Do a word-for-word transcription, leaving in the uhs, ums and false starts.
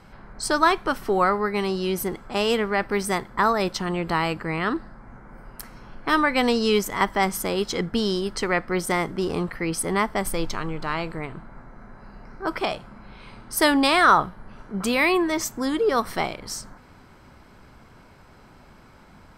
So like before, we're going to use an A to represent L H on your diagram. And we're going to use F S H, a B, to represent the increase in F S H on your diagram. Okay, so now, during this luteal phase,